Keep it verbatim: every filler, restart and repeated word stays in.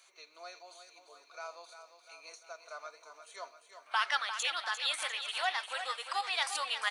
de nuevos involucrados en esta trama de corrupción. Vaca Mancheno también se refirió al acuerdo de cooperación en